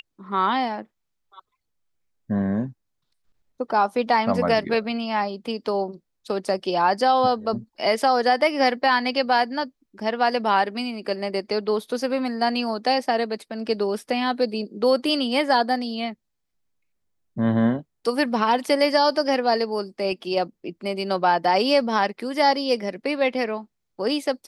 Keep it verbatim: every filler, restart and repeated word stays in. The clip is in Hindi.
हाँ यार। हम्म। तो काफी टाइम से समझ घर पे गया। भी नहीं आई थी, तो सोचा कि आ जाओ। अब हम्म। अब ऐसा हो जाता है कि घर पे आने के बाद ना घर वाले बाहर भी नहीं निकलने देते, और दोस्तों से भी मिलना नहीं होता है। सारे बचपन के दोस्त हैं यहाँ पे, दी- दो तीन ही है, ज्यादा नहीं है। हम्म। तो फिर बाहर चले जाओ तो घर वाले बोलते हैं कि अब इतने दिनों बाद आई है, बाहर क्यों जा रही है, घर पे ही बैठे रहो। वही सब